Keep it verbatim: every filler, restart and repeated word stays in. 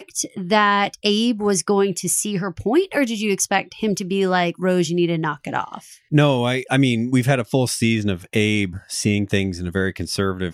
that Abe was going to see her point, or did you expect him to be like, Rose, you need to knock it off? No, I, I mean, we've had a full season of Abe seeing things in a very conservative